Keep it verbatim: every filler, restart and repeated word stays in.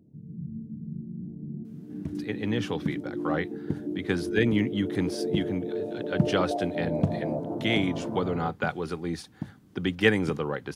Initial feedback, right? Because then you you can you can adjust and, and and gauge whether or not that was at least the beginnings of the right decision.